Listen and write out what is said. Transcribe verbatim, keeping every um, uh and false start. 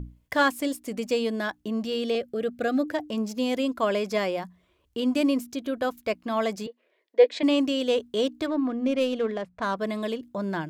ഖാസിൽ സ്ഥിതിചെയ്യുന്ന ഇന്ത്യയിലെ ഒരു പ്രമുഖ engineering കോളേജായ Indian institute of technology ദക്ഷിണേന്ത്യയിലെ ഏറ്റവും മുൻനിരയിലുള്ള സ്ഥാപനങ്ങളിൽ ഒന്നാണ്.